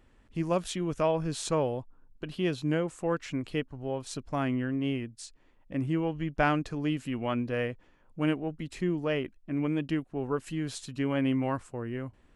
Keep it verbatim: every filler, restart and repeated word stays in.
He loves you with all his soul, but he has no fortune capable of supplying your needs, and he will be bound to leave you one day, when it will be too late and when the Duke will refuse to do any more for you.